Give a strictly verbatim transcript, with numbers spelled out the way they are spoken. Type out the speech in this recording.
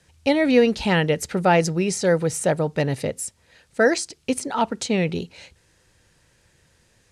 Interviewing candidates provides WeServe with several benefits. First, it's an opportunity